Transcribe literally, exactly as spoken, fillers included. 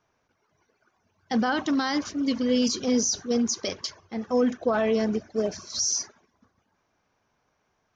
About a mile from the village is Winspit, an old quarry on the cliffs.